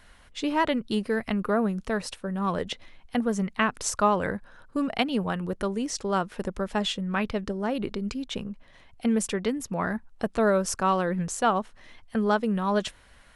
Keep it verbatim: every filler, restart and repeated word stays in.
She had an eager and growing thirst for knowledge, and was an apt scholar, whom anyone with the least love for the profession might have delighted in teaching, and Mister Dinsmore, a thorough scholar himself, and loving knowledge